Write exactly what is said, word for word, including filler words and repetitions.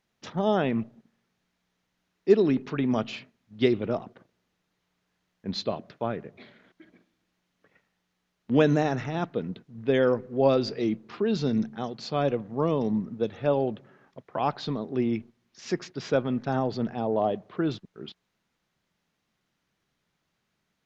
time, Italy pretty much gave it up and stopped fighting. When that happened, there was a prison outside of Rome that held approximately six to seven thousand Allied prisoners.